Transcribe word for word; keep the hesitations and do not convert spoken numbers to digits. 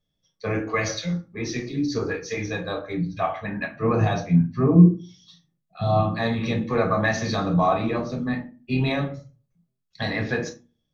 the requester, basically. So that says that, okay, the document approval has been approved. Um, and you can put up a message on the body of the email. And if it's